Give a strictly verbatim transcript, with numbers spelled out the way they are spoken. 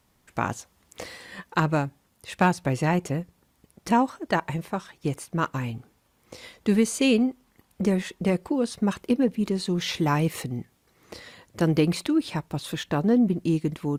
Spaß. Aber Spaß beiseite, tauche da einfach jetzt mal ein. Du wirst sehen, der, der Kurs macht immer wieder so Schleifen. Dann denkst du, ich habe was verstanden, bin irgendwo